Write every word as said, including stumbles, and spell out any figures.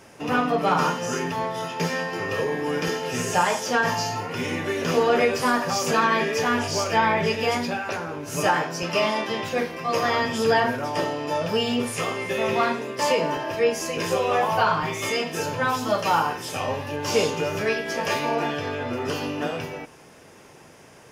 rumble box, side touch, quarter touch, side touch, start again, side together, triple and left, weave for one, two, three, six, four, five, six, rumble box, two, three, touch, four.